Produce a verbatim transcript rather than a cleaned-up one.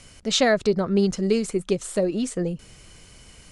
The sheriff did not mean to lose his gifts so easily.